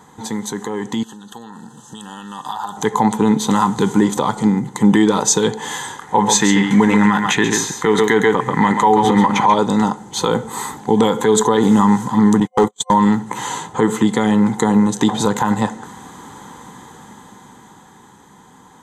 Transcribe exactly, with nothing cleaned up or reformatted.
to go deep in the tournament, you know, and I have the confidence and I have the belief that I can can do that. So obviously winning a match is, feels good, but my goals are much higher than that. So although it feels great, you know, I'm, I'm really focused on hopefully going going as deep as I can here.